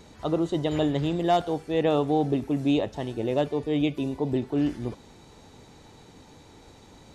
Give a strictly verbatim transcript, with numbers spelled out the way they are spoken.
अगर उसे जंगल नहीं मिला तो फिर वो बिल्कुल भी अच्छा नहीं खेलेगा, तो फिर ये टीम को बिल्कुल